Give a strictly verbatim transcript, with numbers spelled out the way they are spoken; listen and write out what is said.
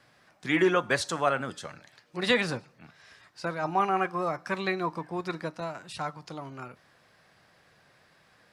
Three డీలో best ఇవ్వాలని వచ్చేవాడిని. గుడిశేఖర్ సార్, సార్ అమ్మా నాన్నకు అక్కర్లేని ఒక కూతురు కథ షాకుతలా ఉన్నారు.